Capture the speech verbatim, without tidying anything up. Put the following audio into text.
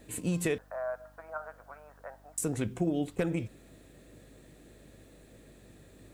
If heated at three hundred degrees and instantly cooled, can be